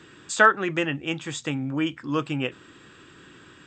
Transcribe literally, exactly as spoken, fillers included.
Certainly been an interesting week looking at